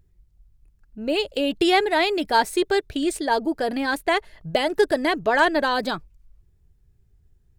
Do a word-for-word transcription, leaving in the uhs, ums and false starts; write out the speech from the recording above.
में ए. T. M राहें निकासी पर फीस लागू करने आस्तै बैंक कन्नै बड़ा नराज आं।